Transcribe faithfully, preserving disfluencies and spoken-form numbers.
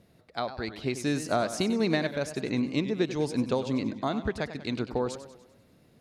outbreak cases uh, seemingly manifested in individuals indulging in unprotected intercourse